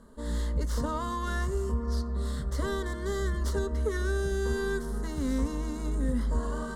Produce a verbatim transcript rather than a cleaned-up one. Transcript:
It's always turning into pure fear.